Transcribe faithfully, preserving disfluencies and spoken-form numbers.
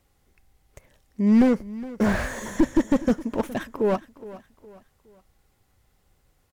Non. Pour faire court.